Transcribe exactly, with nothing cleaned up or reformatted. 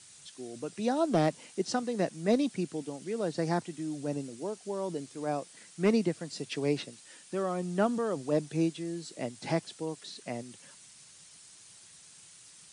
school. But beyond that, it's something that many people don't realize they have to do when in the work world and throughout many different situations. There are a number of web pages and textbooks and